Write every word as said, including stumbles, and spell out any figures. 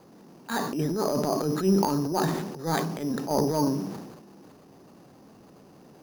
Art is not about agreeing on what's right and or wrong.